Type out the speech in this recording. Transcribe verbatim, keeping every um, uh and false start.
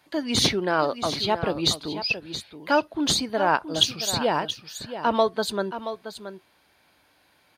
addicional als ja previstos, cal considerar l'associat amb el desmantellament